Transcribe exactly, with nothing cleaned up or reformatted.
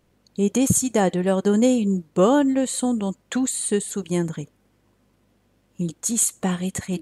et décida de leur donner une bonne leçon dont tous se souviendraient. Ils disparaîtraient